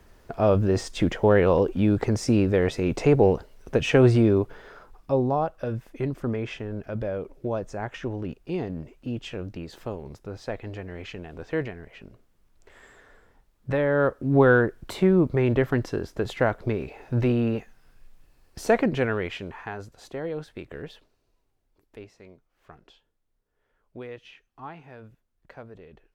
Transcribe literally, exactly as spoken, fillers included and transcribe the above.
of this tutorial, you can see there's a table that shows you a lot of information about what's actually in each of these phones, the second generation and the third generation. There were two main differences that struck me. The second generation has the stereo speakers facing front, which I have coveted